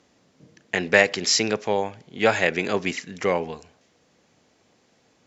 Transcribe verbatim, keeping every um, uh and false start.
And back in Singapore you're having a withdrawal.